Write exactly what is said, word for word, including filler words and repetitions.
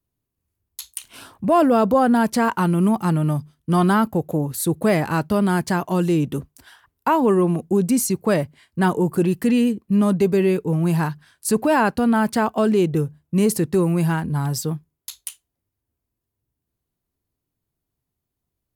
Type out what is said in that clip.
Bọọlụ abụọ na-acha anụnụ anụnụ nọ n'akụkụ sụkwee atọ na-acha ọlaedo. Ahụrụ m ụdị sụkwee na okirikiri nọdebere onwe ha. Sụkwee atọ na-acha ọlaedo na-esote onwe ha n'azụ.